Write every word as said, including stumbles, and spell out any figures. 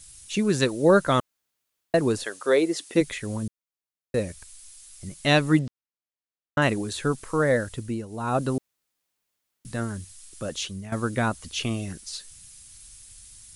She was at work on bed was her greatest picture when she was sick, and every night it was her prayer to be allowed to live done, but she never got the chance.